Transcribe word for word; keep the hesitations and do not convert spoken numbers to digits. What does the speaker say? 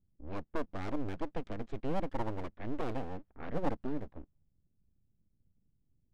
எப்ப பாரு நகத்தை கடிச்சிட்டே இருக்கிறவங்களை கண்டாலே அருவருப்பா இருக்கும்.